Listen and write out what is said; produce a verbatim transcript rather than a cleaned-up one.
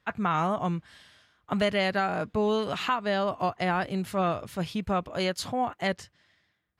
ret meget om, om hvad det er, der både har været og er inden for, for hiphop. Og jeg tror, at